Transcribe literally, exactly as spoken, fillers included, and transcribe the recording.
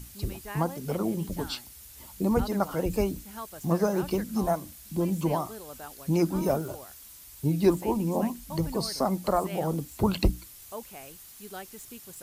Matadarumpukoci. Limaci na karikai mazariket dinan don juma negu yalla ñu jël ko ñoom def ko central bo xone politique